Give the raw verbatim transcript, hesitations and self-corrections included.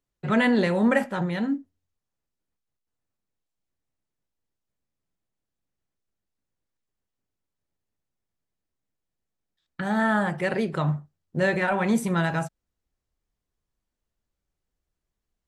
¿Le ponen legumbres también? Ah, qué rico. Debe quedar buenísima la casa.